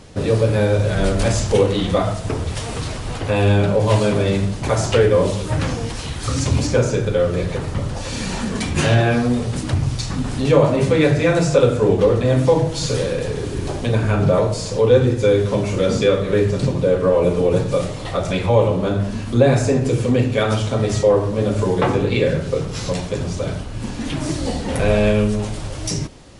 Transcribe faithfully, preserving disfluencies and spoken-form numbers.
Jag jobbar här äh, mest på I V A äh, och har med mig Kasper idag som ska sitta där och leka. Ähm, ja, ni får jättegärna ställa frågor. Ni har fått äh, mina handouts och det är lite kontroversiellt. Jag vet inte om det är bra eller dåligt att, att ni har dem, men läs inte för mycket, annars kan ni svara på mina frågor till er, för de finns där. Ähm,